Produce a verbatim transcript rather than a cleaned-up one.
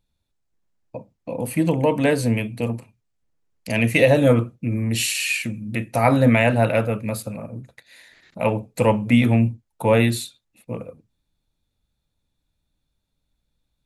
وفي طلاب لازم يتضربوا. يعني في أهالي ما بت- مش بتعلم عيالها الأدب مثلا، أو أو تربيهم كويس.